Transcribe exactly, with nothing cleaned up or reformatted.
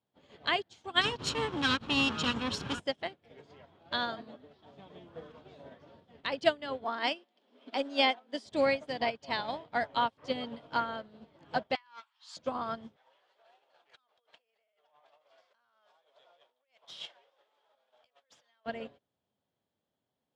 I try to not be gender specific. Um, I don't know why, and yet the stories that I tell are often um, about strong, rich personality.